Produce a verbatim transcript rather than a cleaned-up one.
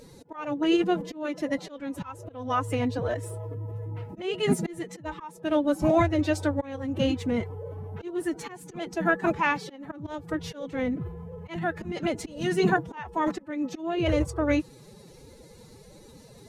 brought a wave of joy to the Children's Hospital Los Angeles. Megan's visit to the hospital was more than just a royal engagement. It was a testament to her compassion, her love for children, and her commitment to using her platform to bring joy and inspiration